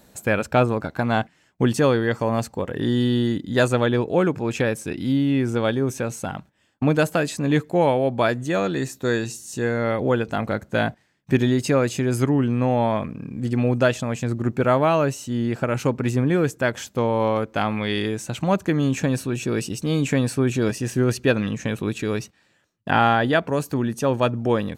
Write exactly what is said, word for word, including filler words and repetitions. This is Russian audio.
Я рассказывал, как она улетела и уехала на скорой. И я завалил Олю, получается, и завалился сам. Мы достаточно легко оба отделались, то есть э, Оля там как-то перелетела через руль, но, видимо, удачно очень сгруппировалась и хорошо приземлилась, так что там и со шмотками ничего не случилось, и с ней ничего не случилось, и с велосипедом ничего не случилось. А я просто улетел в отбойник.